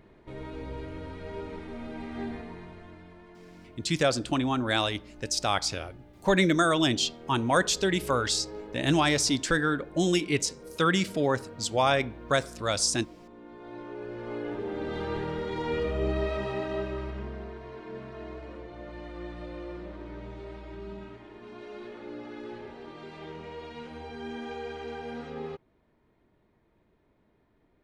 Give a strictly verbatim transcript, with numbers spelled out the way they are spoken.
In two thousand twenty-one rally that stocks had. According to Merrill Lynch, on March thirty-first, the N Y S E triggered only its thirty-fourth Zweig breadth thrust sent.